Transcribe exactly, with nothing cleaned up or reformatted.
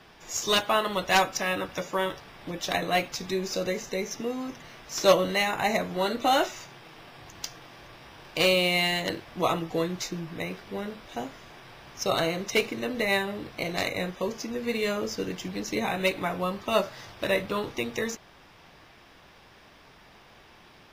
slap on them without tying up the front, which I like to do so they stay smooth. So now I have one puff, and well, I'm going to make one puff. So I am taking them down, and I am posting the video so that you can see how I make my one puff. But I don't think there's